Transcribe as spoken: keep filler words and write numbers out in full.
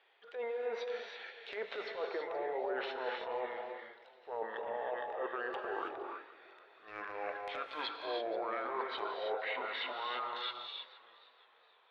Thing is, keep this fucking ball away from, um, from, um, Evan Court. You know, keep this ball away, it's an option swings.